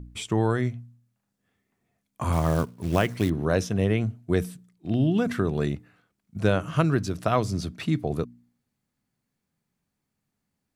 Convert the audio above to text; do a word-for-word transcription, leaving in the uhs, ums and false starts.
story are likely resonating with literally the hundreds of thousands of people that